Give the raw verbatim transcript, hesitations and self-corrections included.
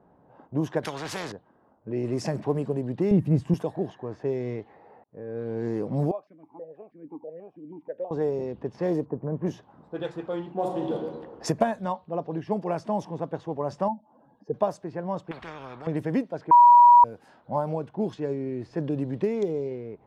douze, quatorze à seize. Les, les cinq premiers qui ont débuté, ils finissent tous leur course, quoi. C'est, euh, on voit que ça va prolonger, ça va être encore mieux sur douze, quatorze et peut-être seize et peut-être même plus. C'est-à-dire que c'est pas uniquement un sprinter. C'est pas, non, dans la production, pour l'instant, ce qu'on s'aperçoit pour l'instant, c'est pas spécialement un sprinter. Bon, il est fait vite parce que euh, en un mois de course, il y a eu sept de débutés et